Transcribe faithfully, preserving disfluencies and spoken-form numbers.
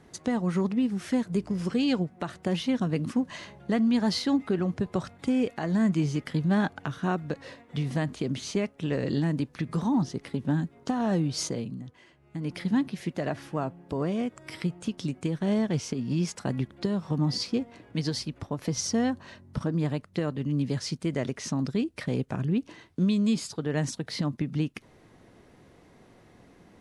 J'espère aujourd'hui vous faire découvrir ou partager avec vous l'admiration que l'on peut porter à l'un des écrivains arabes du vingtième siècle, l'un des plus grands écrivains, Taha Hussein. Un écrivain qui fut à la fois poète, critique littéraire, essayiste, traducteur, romancier, mais aussi professeur, premier recteur de l'université d'Alexandrie, créée par lui, ministre de l'instruction publique